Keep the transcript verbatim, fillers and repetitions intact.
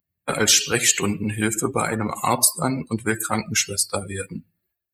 als Sprechstundenhilfe bei einem Arzt an und will Krankenschwester werden.